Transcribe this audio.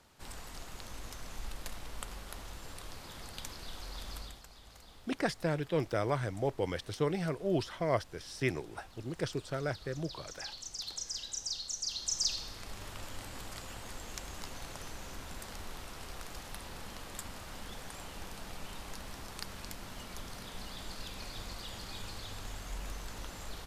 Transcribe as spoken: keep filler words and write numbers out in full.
Mikäs tää nyt on tää Lahden Mopomesta? Se on ihan uusi haaste sinulle, mutta mikä sut saa lähteä mukaan tähän?